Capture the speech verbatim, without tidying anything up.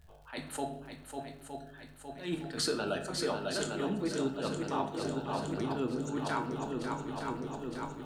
hạnh phúc, hạnh phúc, hạnh phúc, hạnh phúc. Đây thực sự là lời phát biểu rất là đúng với tư tưởng, với màu, với hương, với vui trọng, với hương, với trọng, với trọng, với trọng.